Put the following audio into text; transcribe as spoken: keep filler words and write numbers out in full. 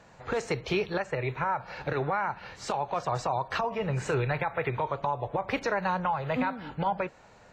เพื่อสิทธิและเสรีภาพหรือว่าสกสศเข้ายื่นหนังสือนะครับไปถึงกกต.บอกว่าพิจารณาหน่อยนะครับมองไป